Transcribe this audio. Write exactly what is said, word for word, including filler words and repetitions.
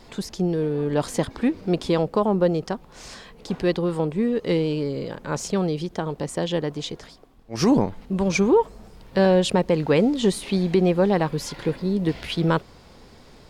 tout ce qui ne leur sert plus, mais qui est encore en bon état, qui peut être revendu et ainsi on évite un passage à la déchetterie. Bonjour. Bonjour, euh, je m'appelle Gwen, je suis bénévole à la recyclerie depuis maintenant